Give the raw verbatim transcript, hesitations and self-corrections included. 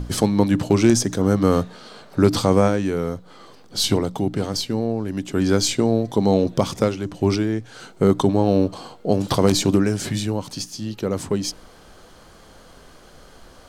Les fondements du projet, c'est quand même euh, le travail euh, sur la coopération, les mutualisations, comment on partage les projets, euh, comment on, on travaille sur de l'infusion artistique à la fois ici.